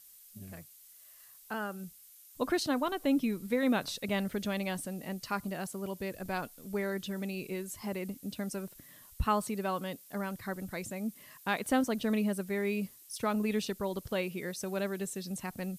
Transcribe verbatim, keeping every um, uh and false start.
Okay. Yeah. Um, well, Christian, I want to thank you very much again for joining us and, and talking to us a little bit about where Germany is headed in terms of policy development around carbon pricing. Uh, it sounds like Germany has a very strong leadership role to play here. So whatever decisions happen